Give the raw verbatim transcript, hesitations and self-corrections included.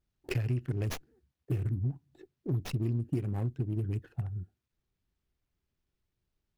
Carrie verlässt der Wut und sie will mit ihrem Auto wieder wegfahren.